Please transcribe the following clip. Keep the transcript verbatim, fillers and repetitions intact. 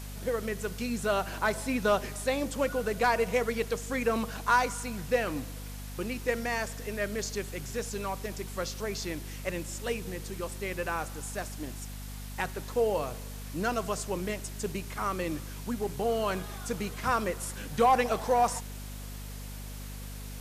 Pyramids of Giza, I see the same twinkle that guided Harriet to freedom. I see them. Beneath their masks and their mischief exists an authentic frustration and enslavement to your standardized assessments. At the core, none of us were meant to be common. We were born to be comets, darting across